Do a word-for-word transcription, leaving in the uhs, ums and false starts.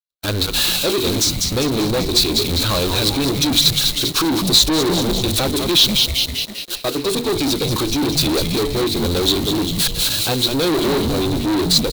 and evidence, mainly negative in kind, has been adduced to prove the story is fabrication. But the difficulties of incredulity appear greater than those of belief, and no ordinary words